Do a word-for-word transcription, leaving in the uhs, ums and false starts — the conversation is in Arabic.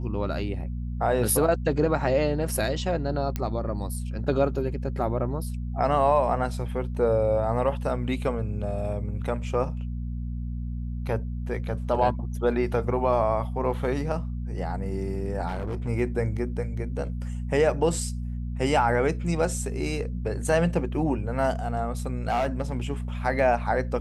ولا اي حاجه. ايوه بس بقى صح. التجربه الحقيقيه اللي نفسي اعيشها ان انا اطلع بره مصر. انت جربت قبل كده تطلع بره مصر؟ انا اه انا سافرت، آه، انا رحت امريكا من آه، من كام شهر. كانت كانت طبعا بجد؟ بالنسبه لي تجربه خرافيه يعني. عجبتني جدا جدا جدا. هي بص، هي عجبتني بس ايه، ب- زي ما انت بتقول، ان انا انا مثلا قاعد مثلا بشوف حاجه حاجه